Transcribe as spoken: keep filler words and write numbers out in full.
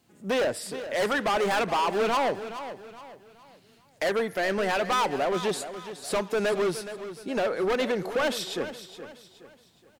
this. Everybody had a Bible at home. Every family had a Bible. That was just something that was, you know, it wasn't even questioned.